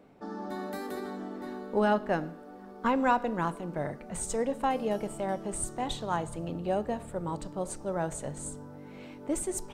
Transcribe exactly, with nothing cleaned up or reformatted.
Welcome. I'm Robin Rothenberg, a certified yoga therapist specializing in yoga for multiple sclerosis. This is